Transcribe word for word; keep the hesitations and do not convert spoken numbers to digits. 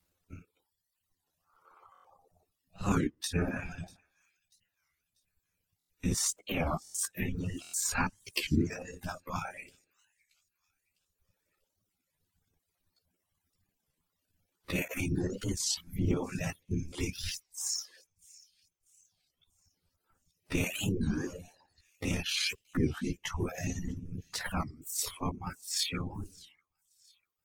Heute ist Erzengel Zadkiel dabei. Der Engel des violetten Lichts. Der Engel der spirituellen Transformation.